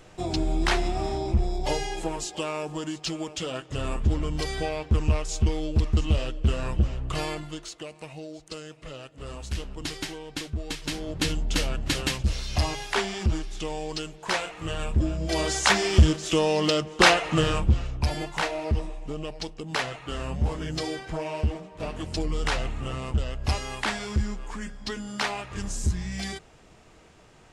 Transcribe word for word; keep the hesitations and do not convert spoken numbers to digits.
Up front style, ready to attack now. Pulling the parking lot slow with the lag down. Convicts got the whole thing packed now. Step in the club, the wardrobe intact now. I feel it on and crack now. Ooh, I see it's all that back now. I'ma call them, then I put the mat down. Money no problem, pocket full of that now. That I feel you creeping, I can see it.